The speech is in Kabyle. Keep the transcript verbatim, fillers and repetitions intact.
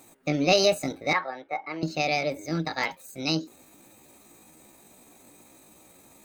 تملا-asent daɣen amek ara rezzun ɣer tesnagt.